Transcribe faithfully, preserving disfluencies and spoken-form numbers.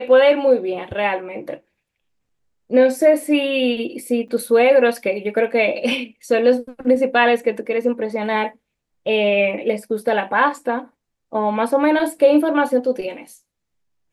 puede ir muy bien realmente. No sé si, si tus suegros, que yo creo que son los principales que tú quieres impresionar, eh, les gusta la pasta, o más o menos qué información tú tienes.